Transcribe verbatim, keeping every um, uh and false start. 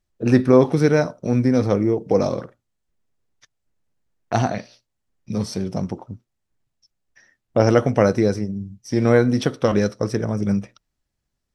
El Diplodocus era un dinosaurio volador. Ajá, no sé, yo tampoco. Para hacer la comparativa, si, si no hubieran dicho actualidad, ¿cuál sería más grande?